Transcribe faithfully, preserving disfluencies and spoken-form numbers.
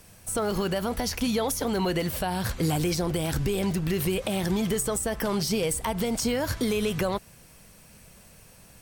cent euros d'avantages clients sur nos modèles phares. La légendaire B M W R mille deux cent cinquante G S Adventure, l'élégante